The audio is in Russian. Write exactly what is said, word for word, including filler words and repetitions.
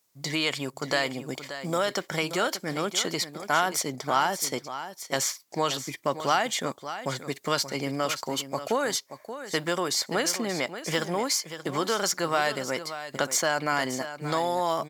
дверью куда-нибудь, но это пройдет минут через пятнадцать-двадцать. Я, может быть, поплачу, может быть, просто немножко успокоюсь, соберусь с мыслями, вернусь и буду разговаривать рационально. Но